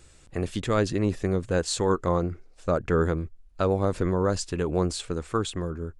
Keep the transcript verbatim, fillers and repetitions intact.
And if he tries anything of that sort on, thought Durham, I will have him arrested at once for the first murder,